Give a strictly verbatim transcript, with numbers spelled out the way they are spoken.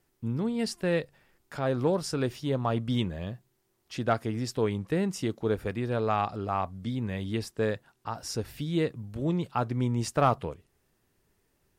nu este ca lor să le fie mai bine, ci dacă există o intenție cu referire la, la bine, este a, să fie buni administratori.